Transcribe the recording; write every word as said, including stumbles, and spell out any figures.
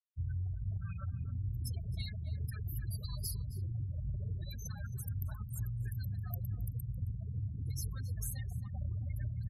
This was the sense that